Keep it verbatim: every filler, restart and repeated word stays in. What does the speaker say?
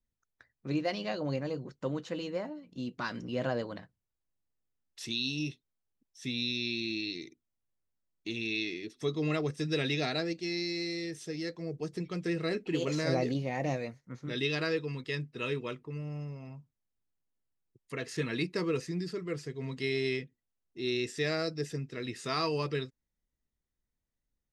británica como que no les gustó mucho la idea y ¡pam! Guerra de una. Sí, sí. Eh, fue como una cuestión de la Liga Árabe que se había como puesto en contra de Israel, pero igual Eso, la, la Liga Árabe. la Ujú. Liga Árabe como que ha entrado igual como fraccionalista, pero sin disolverse, como que eh, se ha descentralizado o ha perdido